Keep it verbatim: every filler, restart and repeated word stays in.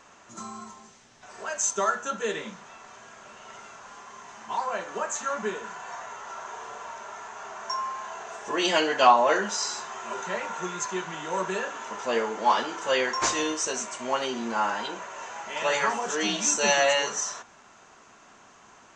Let's start the bidding. All right, what's your bid? three hundred dollars. Okay, please give me your bid. For player one. Player two says it's one eighty-nine. And player three says